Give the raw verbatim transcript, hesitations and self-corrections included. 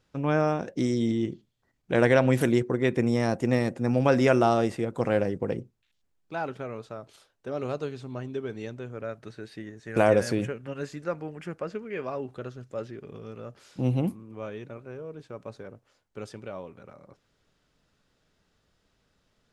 nueva y la verdad que era muy feliz porque tenía, tiene, tenemos un baldío al lado y se iba a correr ahí por ahí. Claro, claro, o sea, el tema de los gatos es que son más independientes, ¿verdad? Entonces, si, si no Claro, tiene sí. mucho, no necesita tampoco mucho espacio porque va a buscar ese espacio, ¿verdad? Ujú. Mm, Va a ir alrededor y se va a pasear, pero siempre va a volver a,